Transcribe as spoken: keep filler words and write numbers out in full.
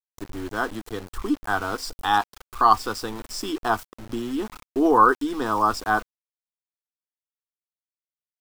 To do that, you can tweet at us at processing C F B or email us at